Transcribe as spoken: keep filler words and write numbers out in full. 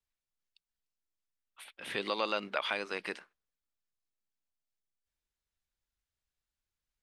في لالا لاند او حاجه زي كده.